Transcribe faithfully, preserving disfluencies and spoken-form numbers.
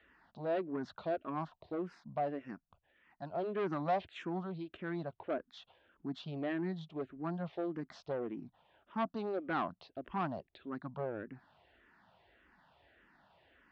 leg was cut off close by the hip, and under the left shoulder he carried a crutch, which he managed with wonderful dexterity, hopping about upon it like a bird.